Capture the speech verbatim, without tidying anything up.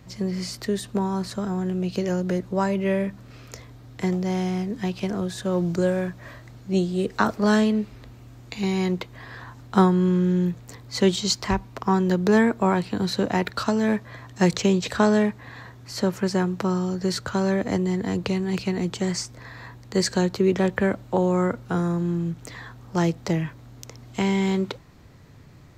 since this is too small, so I want to make it a little bit wider. And then I can also blur the outline, and um so just tap on the blur, or I can also add color, uh, change color. So for example, this color, and then again I can adjust this color to be darker or um lighter. And